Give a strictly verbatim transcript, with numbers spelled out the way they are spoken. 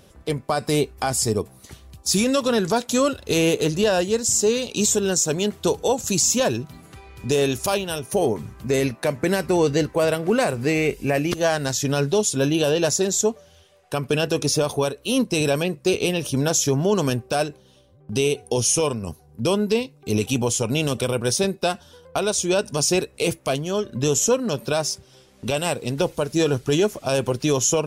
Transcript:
empate a cero. Siguiendo con el básquetbol, eh, el día de ayer se hizo el lanzamiento oficial del Final Four, del campeonato del cuadrangular de la Liga Nacional dos, la Liga del Ascenso, campeonato que se va a jugar íntegramente en el Gimnasio Monumental de Osorno, donde el equipo osornino que representa a la ciudad va a ser Español de Osorno, tras ganar en dos partidos de los playoffs a Deportivo Osorno